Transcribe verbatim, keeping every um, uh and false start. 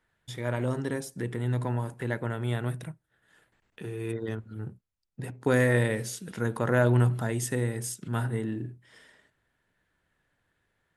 llegar a Londres, dependiendo cómo esté la economía nuestra. Eh, Después recorrer algunos países más del,